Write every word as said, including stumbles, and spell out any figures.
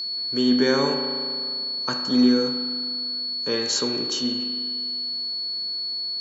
Maebelle Artelia and Sonji